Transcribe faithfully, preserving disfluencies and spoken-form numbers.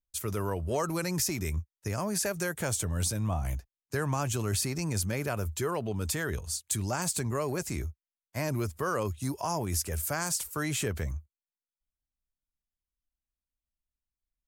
For their award-winning seating, they always have their customers in mind. Their modular seating is made out of durable materials to last and grow with you. And with Burrow, you always get fast, free shipping.